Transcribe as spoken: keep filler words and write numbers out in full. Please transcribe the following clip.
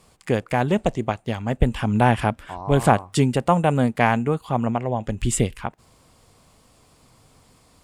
เกิดการเลือกปฏิบัติอย่างไม่เป็นธรรมได้ครับบริษัทจึงจะต้องดำเนินการด้วยความระมัดระวังเป็นพิเศษครับ